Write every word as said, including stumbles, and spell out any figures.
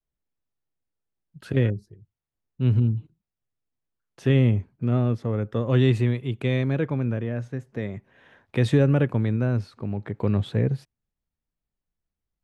Sí, sí. Ujú. Sí, no, sobre todo. Oye, ¿y, si, y qué me recomendarías, este, qué ciudad me recomiendas como que conocer?